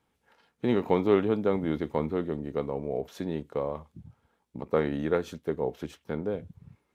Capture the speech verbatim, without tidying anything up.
그러니까 건설 현장도 요새 건설 경기가 너무 없으니까 마땅히 일하실 데가 없으실 텐데